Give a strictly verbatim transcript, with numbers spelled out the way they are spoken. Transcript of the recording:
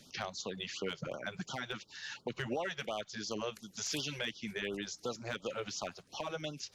council any further. And the kind of what we're worried about is a lot of the decision making there is doesn't have the oversight of Parliament.